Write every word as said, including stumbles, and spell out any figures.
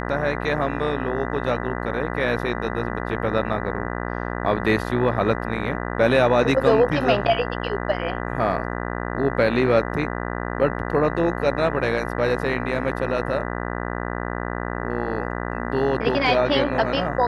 लगता है कि हम लोगों को जागरूक करें कि ऐसे दस दस बच्चे पैदा ना करें। अब देश की वो हालत नहीं है, पहले आबादी कम लोगों थी की मेंटेलिटी के ऊपर है। हाँ, वो पहली बात थी, बट थोड़ा तो करना पड़ेगा इंस्पायर, जैसे इंडिया में चला था वो दो दो लेकिन के आई आगे थिंक नो है अभी ना।